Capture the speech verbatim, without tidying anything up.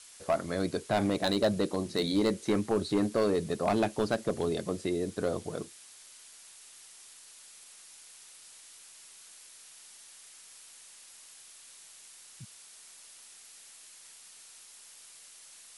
farmeo y todas estas mecánicas de conseguir el cien por ciento de, de todas las cosas que podía conseguir dentro del juego.